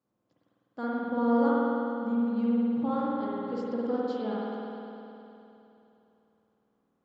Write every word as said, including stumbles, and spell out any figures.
Tan Hwa Luck, Lim Yew Kuan and Christopher Chia.